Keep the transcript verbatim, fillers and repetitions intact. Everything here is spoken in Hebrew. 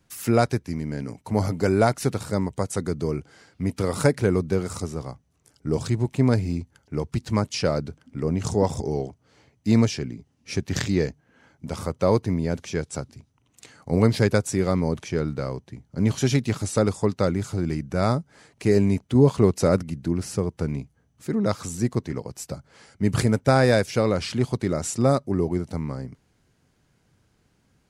פלטתי ממנו, כמו הגלקסיות אחרי המפץ הגדול, מתרחק ללא דרך חזרה. לא חיבוק אמהי, לא פטמת שד, לא ניחוח אור. אמא שלי, שתחיה, דחתה אותי מיד כשיצאתי. אומרים שהייתה צעירה מאוד כשילדה אותי. אני חושב שהתייחסה לכל תהליך הלידה כאל ניתוח להוצאת גידול סרטני. אפילו להחזיק אותי לא רצתה. מבחינתה היה אפשר להשליך אותי לאסלה ולהוריד את המים.